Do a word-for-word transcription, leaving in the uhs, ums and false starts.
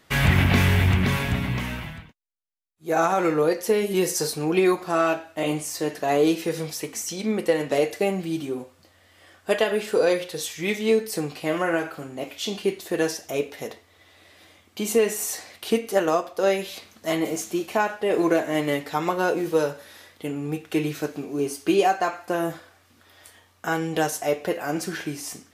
Ja, hallo Leute, hier ist das Nuleopard eins, zwei, drei, vier, fünf, sechs, sieben mit einem weiteren Video. Heute habe ich für euch das Review zum Camera Connection Kit für das iPad. Dieses Kit erlaubt euch, eine S D-Karte oder eine Kamera über den mitgelieferten U S B-Adapter an das iPad anzuschließen.